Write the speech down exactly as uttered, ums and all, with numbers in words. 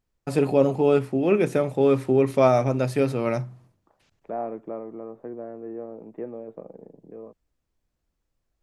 hacer jugar un juego de fútbol que sea un juego de fútbol fa- fantasioso, ¿verdad? Claro, claro, claro, exactamente, yo entiendo eso. eh, Yo